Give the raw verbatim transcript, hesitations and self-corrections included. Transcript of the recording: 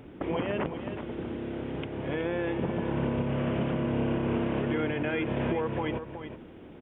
Wind, and we're doing a nice four point